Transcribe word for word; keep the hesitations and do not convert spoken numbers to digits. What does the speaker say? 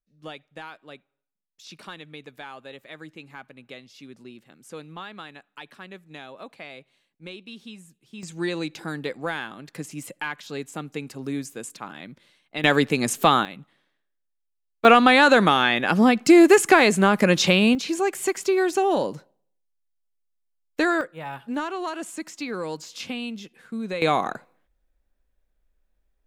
like that, like she kind of made the vow that if everything happened again, she would leave him. So in my mind, I kind of know, okay, maybe he's he's really turned it round because he's actually had something to lose this time and everything is fine. But on my other mind, I'm like, dude, this guy is not going to change. He's like sixty years old. There are yeah. not a lot of sixty-year-olds change who they are.